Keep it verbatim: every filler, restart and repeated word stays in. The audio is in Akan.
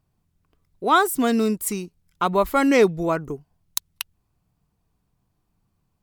Nwansena no nti, abofra no ebu ɔdo.